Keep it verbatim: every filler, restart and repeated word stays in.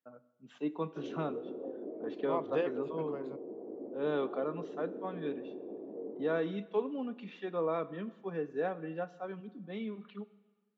não sei quantos anos. Acho que é, Uma tá década, fazendo. coisa. É, o cara não sai do Palmeiras. E aí todo mundo que chega lá, mesmo se for reserva, eles já sabem muito bem o que o